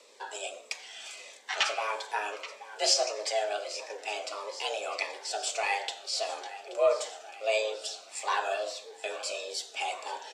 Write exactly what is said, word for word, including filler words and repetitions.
the ink. It's about um, this little material is you can paint on any organic substrate, so wood, leaves, flowers, booties, paper.